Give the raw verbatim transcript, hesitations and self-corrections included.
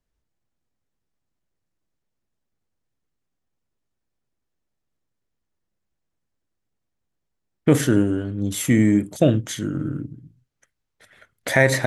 就是你去控制开采